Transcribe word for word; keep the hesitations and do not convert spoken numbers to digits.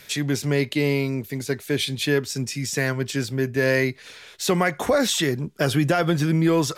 She was making things like fish and chips and tea sandwiches midday. So my question, as we dive into the meals